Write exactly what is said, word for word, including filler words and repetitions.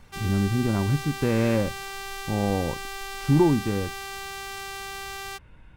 개념이 생겨나고 했을 때 어, 주로 이제